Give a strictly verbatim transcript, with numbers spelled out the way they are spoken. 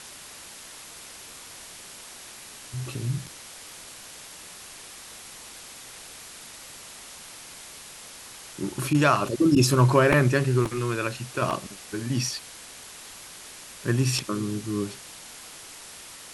Ok. Figata, quindi sono coerenti anche con il nome della città. Bellissimo, bellissima come cosa.